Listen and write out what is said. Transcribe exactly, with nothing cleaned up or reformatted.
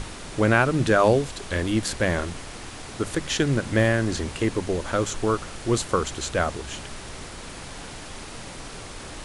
When Adam delved and Eve span, the fiction that man is incapable of housework was first established.